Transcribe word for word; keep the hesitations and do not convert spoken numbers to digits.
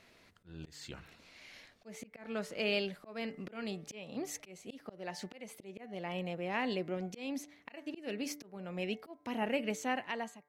lesión. Pues sí, Carlos, el joven Bronny James, que es hijo de la superestrella de la N B A, LeBron James, ha recibido el visto bueno médico para regresar a las actividades